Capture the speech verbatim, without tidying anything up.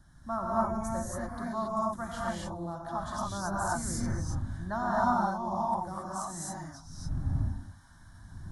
My words that set above the threshold of conscious mind series, now I long forgotten sounds.